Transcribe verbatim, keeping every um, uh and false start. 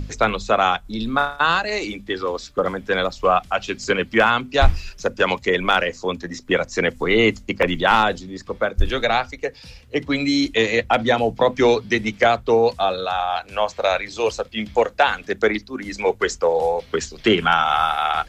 Quest'anno sarà il mare, inteso sicuramente nella sua accezione più ampia. Sappiamo che il mare è fonte di ispirazione poetica, di viaggi, di scoperte geografiche, e quindi eh, abbiamo proprio dedicato alla nostra risorsa più importante per il turismo questo, questo tema.